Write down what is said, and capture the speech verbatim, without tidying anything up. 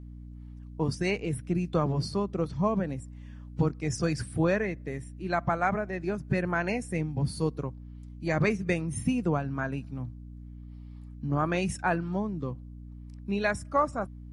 Os he escrito a vosotros jóvenes, porque sois fuertes y la palabra de Dios permanece en vosotros y habéis vencido al maligno. No améis al mundo, ni las cosas